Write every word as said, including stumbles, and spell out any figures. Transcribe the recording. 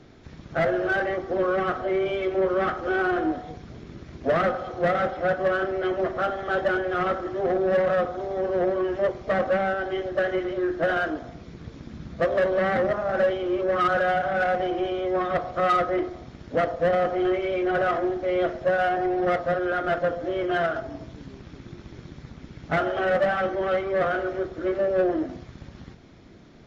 الملك الرحيم الرحمن، وأشهد أن محمدا عبده ورسوله المصطفى من بني الإنسان صلى الله عليه وعلى آله وأصحابه والتابعين لهم بإحسان وسلم تسليما. أما بعد أيها المسلمون،